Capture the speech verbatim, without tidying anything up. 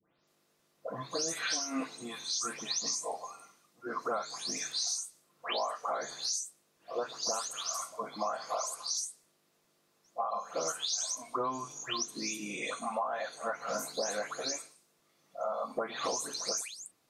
Installation is pretty simple. We've got these two archives. Let's start with my files. Uh, first, go to the My Preference directory. Uh, by default, it's like